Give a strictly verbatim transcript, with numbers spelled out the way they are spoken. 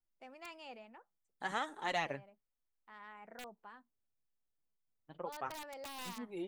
Termina en R, ¿no? Ajá, arar. R. Ah, ropa. Ropa. Otra vez la,